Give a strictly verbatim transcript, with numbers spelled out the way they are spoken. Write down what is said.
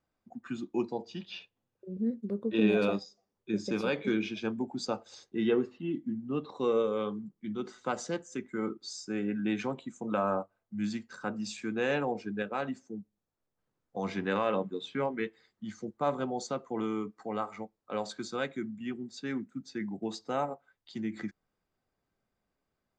beaucoup plus authentique. Mmh, beaucoup plus et euh, et c'est vrai que j'aime beaucoup ça. Et il y a aussi une autre, euh, une autre facette, c'est que c'est les gens qui font de la musique traditionnelle, en général, ils font, en général, hein, bien sûr, mais ils font pas vraiment ça pour le, pour l'argent. Alors, parce que c'est vrai que Beyoncé ou toutes ces grosses stars qui n'écrivent